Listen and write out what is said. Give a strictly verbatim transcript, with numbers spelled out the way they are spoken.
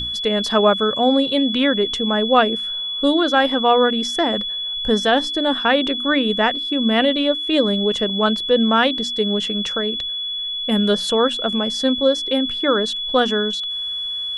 Circumstance, however, only endeared it to my wife, who, as I have already said, possessed in a high degree that humanity of feeling which had once been my distinguishing trait, and the source of my simplest and purest pleasures.